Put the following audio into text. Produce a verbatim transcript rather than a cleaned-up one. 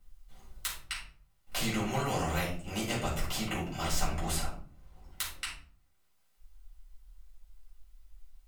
Kido moluorore ni e bath kido mar sambusa.